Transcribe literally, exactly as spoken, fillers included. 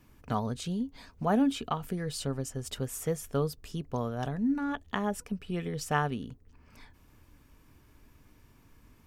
technology, why don't you offer your services to assist those people that are not as computer savvy?